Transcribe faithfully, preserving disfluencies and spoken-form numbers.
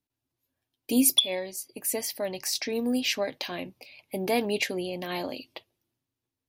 These pairs exist for an extremely short time and then mutually annihilate.